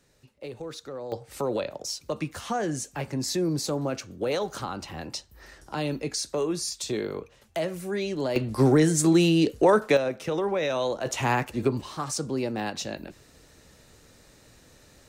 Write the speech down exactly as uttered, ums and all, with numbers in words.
a horse girl for whales. But because I consume so much whale content, I am exposed to every like grizzly orca killer whale attack you can possibly imagine.